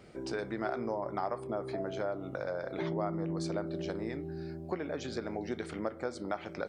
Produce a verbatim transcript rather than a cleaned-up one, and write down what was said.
بما أنه نعرفنا في مجال الحوامل وسلامة الجنين، كل الأجهزة اللي موجودة في المركز من ناحية